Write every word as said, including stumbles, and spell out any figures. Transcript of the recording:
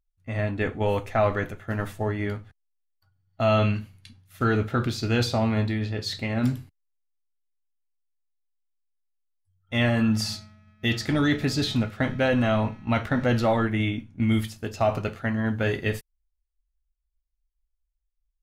and it will calibrate the printer for you. Um, for the purpose of this, all I'm going to do is hit scan. And it's going to reposition the print bed. Now, my print bed's already moved to the top of the printer, but if